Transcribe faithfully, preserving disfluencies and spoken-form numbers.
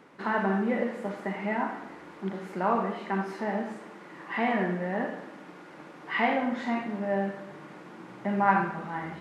Bei mir ist, dass der Herr, und das glaube ich ganz fest, heilen will, Heilung schenken will im Magenbereich.